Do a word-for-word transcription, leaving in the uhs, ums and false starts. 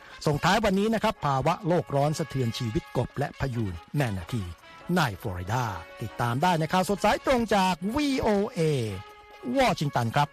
ส่งท้ายวันนี้นะครับภาวะโลกร้อนสะเทือนชีวิตกบและพยูนแมนาทีในฟลอริดาติดตามได้ในข่าวสดสายตรงจาก วี โอ เอ วอชิงตันครับ